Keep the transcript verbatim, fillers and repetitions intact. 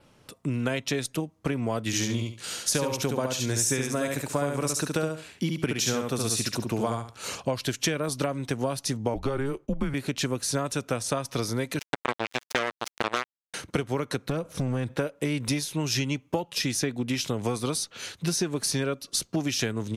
най-често при млади жени. Все още обаче не се знае каква е връзката и причината за всичко това. Още вчера здравните власти в България обявиха, че вакцинацията с AstraZeneca ще продължи в цялата страна. Препоръката в момента е единствено жени под шейсет годишна възраст да се вакцинират с повишено внимание.